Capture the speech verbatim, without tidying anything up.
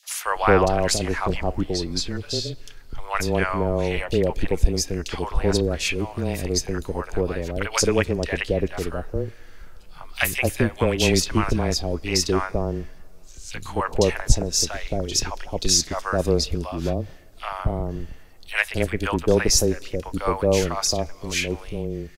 for a while, for a while to understand, to understand how people were using the service. And we wanted, and we wanted to know, hey, are people pinning things that are totally aspirational, and other things that are core to their life? But it wasn't like a dedicated effort. Um, I think, I think that when we choose to monetize, we're based on the core tenets of the site, which is helping you discover things you love. Um, and I think if we build a place that people go and trust emotionally,